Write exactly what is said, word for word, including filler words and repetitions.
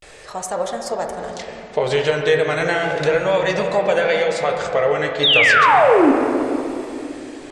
خواسته باشن صحبت کنن. فوزي جان ډېره مننه درنو اورېدونکو په دغه یو ساعت خبرونه کې تاسو